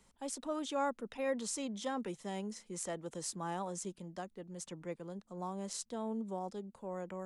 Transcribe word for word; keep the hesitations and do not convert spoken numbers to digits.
"I suppose you are prepared to see jumpy things," he said with a smile as he conducted Mister Briggerland along a stone-vaulted corridor.